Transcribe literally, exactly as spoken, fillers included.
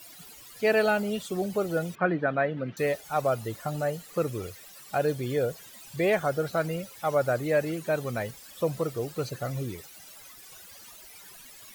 केरेलानि सुबुंफोरजों फालिजानाय मोनसे आबाद दैखांनाय फोरबो आरो बेयो बे हादोरसानि आबादारियारि गारबोनाय समफोरखौ गोसोखांहोयो।